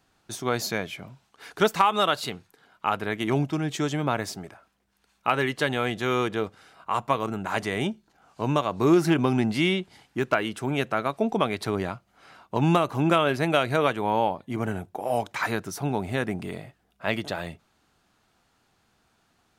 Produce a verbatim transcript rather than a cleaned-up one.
수가 있어야죠. 그래서 다음날 아침 아들에게 용돈을 쥐어주며 말했습니다. 아들 있잖여, 저, 저 아빠가 없는 낮에 엄마가 무엇을 먹는지 여따 이 종이에다가 꼼꼼하게 적어야 엄마 건강을 생각해가지고 이번에는 꼭 다이어트 성공해야 된 게 알겠지?